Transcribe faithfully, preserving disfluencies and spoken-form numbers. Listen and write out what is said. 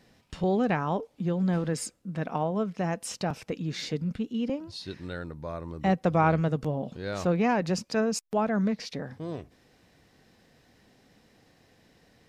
pull it out, you'll notice that all of that stuff that you shouldn't be eating sitting there in the bottom of the at the bottom of the bowl. Yeah. So yeah, just a water mixture. Hmm.